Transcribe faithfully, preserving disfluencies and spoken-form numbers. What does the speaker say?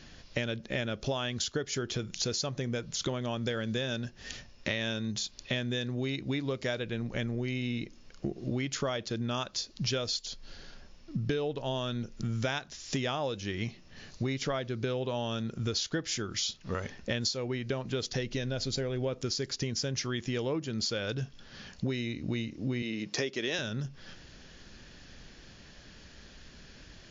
and and applying Scripture to, to something that's going on there and then, and and then we, we look at it and, and we we try to not just build on that theology. We try to build on the Scriptures. Right. And so we don't just take in necessarily what the sixteenth century theologian said. We we we take it in.